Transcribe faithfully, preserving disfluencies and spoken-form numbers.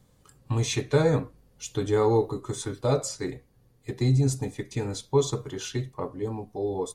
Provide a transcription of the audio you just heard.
Мы считаем, что диалог и консультации — это единственный эффективный способ решить проблему полуострова.